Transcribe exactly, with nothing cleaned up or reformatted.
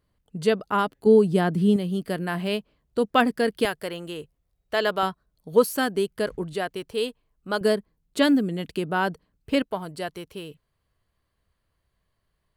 جب آپ کو یاد ہی نہیں کرنا ہے تو پڑھ کر کیا کریں گے؟ طلباء غصہ دیکھ کر اٹھ جاتے تھے مگر چند منٹ کے بعد پھر پہنچ جاتے تھے۔